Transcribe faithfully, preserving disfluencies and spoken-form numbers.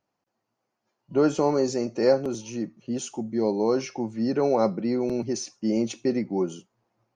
Dois homens em ternos de risco biológico viram abrir um recipiente perigoso.